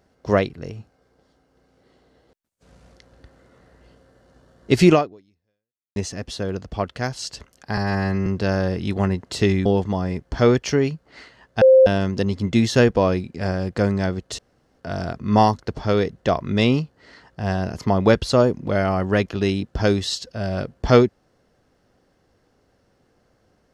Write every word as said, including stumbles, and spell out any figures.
greatly. If you like what you heard in this episode of the podcast and uh, you wanted to more of my poetry, um, then you can do so by uh, going over to uh, mark the poet dot me. Uh, that's my website where I regularly post uh, poetry